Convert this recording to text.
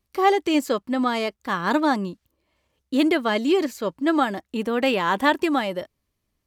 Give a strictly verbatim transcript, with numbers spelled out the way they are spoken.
എക്കാലത്തെയും സ്വപ്നമായ കാർ വാങ്ങി; എൻറെ വലിയൊരു സ്വപ്നമാണ് ഇതോടെ യാഥാർഥ്യമായത്.